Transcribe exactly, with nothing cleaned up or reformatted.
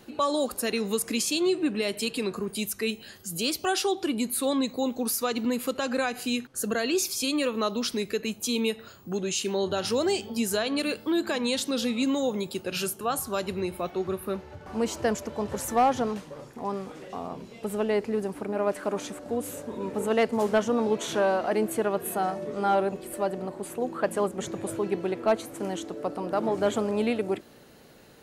Полог царил в воскресенье в библиотеке на Крутицкой. Здесь прошел традиционный конкурс свадебной фотографии. Собрались все неравнодушные к этой теме. Будущие молодожены, дизайнеры, ну и, конечно же, виновники торжества свадебные фотографы. Мы считаем, что конкурс важен. Он э, позволяет людям формировать хороший вкус, позволяет молодоженам лучше ориентироваться на рынке свадебных услуг. Хотелось бы, чтобы услуги были качественные, чтобы потом да, молодожены не лили горькие.